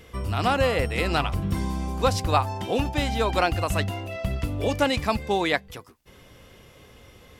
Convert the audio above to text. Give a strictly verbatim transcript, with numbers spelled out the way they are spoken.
ななゼロゼロなな。詳しくはホームページをご覧ください。大谷漢方薬局。